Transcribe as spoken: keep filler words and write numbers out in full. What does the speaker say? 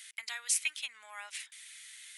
And I was thinking more of